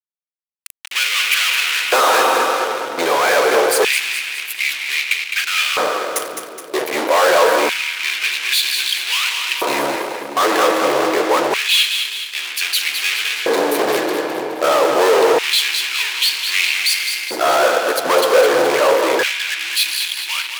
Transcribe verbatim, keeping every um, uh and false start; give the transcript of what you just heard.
You don't have it also. If you are healthy, you unhealthy will get one wish. Infinite uh, world. Uh, it's much better than healthy.